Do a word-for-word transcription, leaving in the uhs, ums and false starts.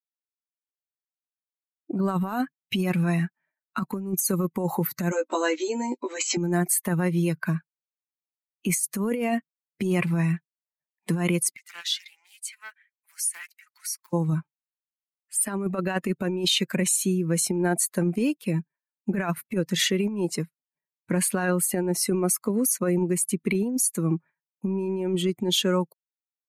Глава первая. Окунуться в эпоху второй половины восемнадцатого века. История первая. Дворец Петра Шереметьева в усадьбе Кускова. Самый богатый помещик России в восемнадцатом веке, граф Петр Шереметьев, прославился на всю Москву своим гостеприимством, умением жить на широкую